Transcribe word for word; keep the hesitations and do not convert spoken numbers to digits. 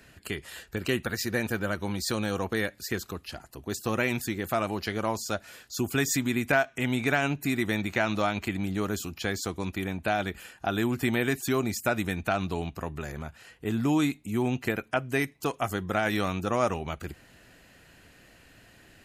Che, perché il Presidente della Commissione europea si è scocciato. Questo Renzi che fa la voce grossa su flessibilità e migranti, rivendicando anche il migliore successo continentale alle ultime elezioni, sta diventando un problema. E lui, Juncker, ha detto: a febbraio andrò a Roma per...